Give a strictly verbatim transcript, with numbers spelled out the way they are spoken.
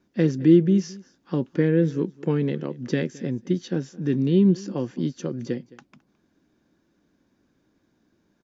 As babies, our parents would point at objects and teach us the names of each object.